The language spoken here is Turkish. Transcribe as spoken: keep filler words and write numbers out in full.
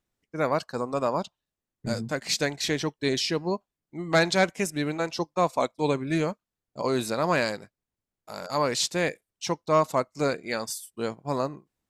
de var, kadında da var. Hı E, hı. ta kişiden kişiye çok değişiyor bu. Bence herkes birbirinden çok daha farklı olabiliyor. E, O yüzden ama yani. E, Ama işte çok daha farklı yansıtılıyor falan.